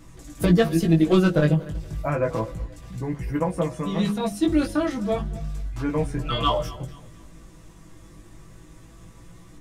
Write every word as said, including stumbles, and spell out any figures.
Fais gaffe s'il a des grosses attaques. Hein. Ah d'accord. Donc je vais lancer un singe. Il est sensible le singe ou pas? Je vais lancer. Non, non, je crois.